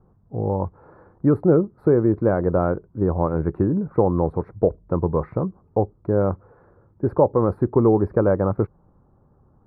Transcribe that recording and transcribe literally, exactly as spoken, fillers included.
Och just nu så är vi i ett läge där vi har en rekyl från någon sorts botten på börsen. Och eh, det skapar de här psykologiska lägena för